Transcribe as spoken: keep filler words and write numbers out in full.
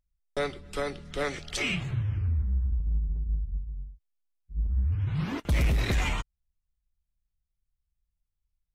Panda, panda, panda.